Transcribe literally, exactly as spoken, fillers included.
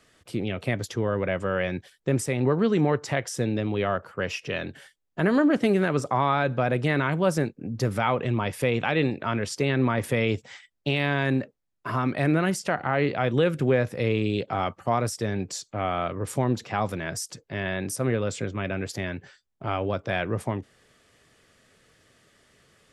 you know, campus tour or whatever, and them saying, we're really more Texan than we are Christian. And I remember thinking that was odd, but again, I wasn't devout in my faith. I didn't understand my faith. And Um, and then I start, I, I lived with a uh, Protestant uh, Reformed Calvinist, and some of your listeners might understand uh, what that Reformed